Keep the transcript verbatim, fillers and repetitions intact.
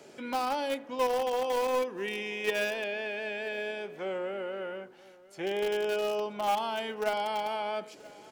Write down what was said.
my glory ever, till my rapture